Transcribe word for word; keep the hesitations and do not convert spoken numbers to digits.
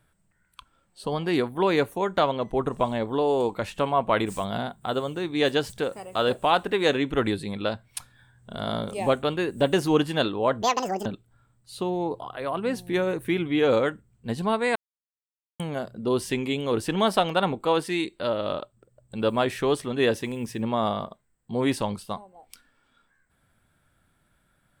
So வந்து எவ்வளோ effort அவங்க போட்டிருப்பாங்க, எவ்வளோ கஷ்டமாக பாடியிருப்பாங்க. அது வந்து வி ஆர் ஜஸ்ட் அதை பார்த்துட்டு வி ஆர் ரீப்ரொடியூசிங் இல்லை. பட் வந்து that is original, what original. So I always feel weird. நிஜமாவே தோஸ் சிங்கிங் ஒரு சினிமா சாங் தானே முக்கால்வாசி இந்த மாதிரி ஷோஸில் வந்து சிங்கிங் சினிமா மூவி சாங்ஸ் தான்.